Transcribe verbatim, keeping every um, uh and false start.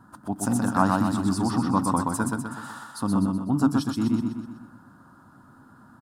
Prozent erreichen, die sowieso schon überzeugt sind, sondern unser Bestreben